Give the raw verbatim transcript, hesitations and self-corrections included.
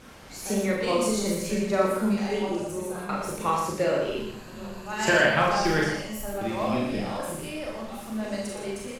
senior politicians who don't completely rule out the possibility. Sarah, how serious do you think?